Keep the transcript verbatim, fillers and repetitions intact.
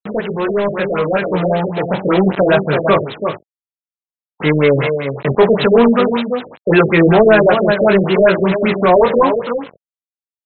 que podríamos catalogar como estas preguntas del ascensor. Eh, en pocos segundos, en lo que demora el ascensor en llegar de un piso a otro,